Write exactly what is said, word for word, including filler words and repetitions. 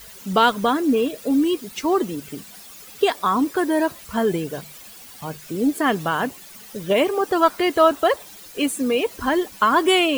बागबान ने उम्मीद छोड़ दी थी कि आम का दरख्त फल देगा और तीन साल बाद गैर मुतवक्के तौर पर इसमें फल आ गए।